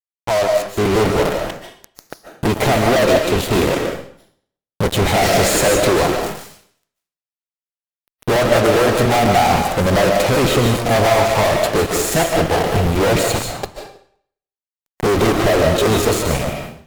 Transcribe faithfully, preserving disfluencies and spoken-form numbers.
heart deliver. We come ready to hear what you have to say to us. Lord, may the words of my mouth and the meditations of our hearts be acceptable in your sight. We do pray in Jesus' name.